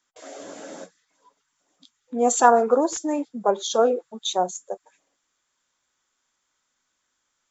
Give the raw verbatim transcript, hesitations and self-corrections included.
мне самый грустный большой участок